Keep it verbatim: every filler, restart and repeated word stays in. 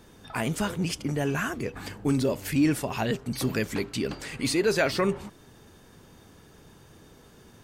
einfach nicht in der Lage, unser Fehlverhalten zu reflektieren. Ich sehe das ja schon